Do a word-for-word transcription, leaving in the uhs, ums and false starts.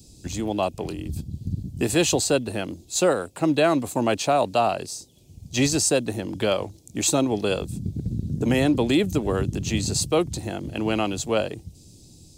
you will not believe." The official said to him, "Sir, come down before my child dies." Jesus said to him, "Go, your son will live." The man believed the word that Jesus spoke to him and went on his way.